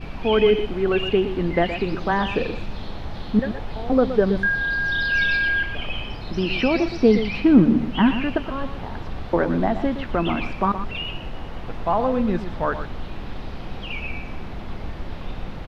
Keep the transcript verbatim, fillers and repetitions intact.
Recorded real estate investing classes. Not all of them. Be sure to stay tuned after the podcast for a message from our sponsor. The following is part